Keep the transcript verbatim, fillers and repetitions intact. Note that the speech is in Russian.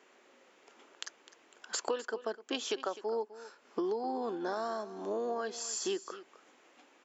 сколько подписчиков у лунамосик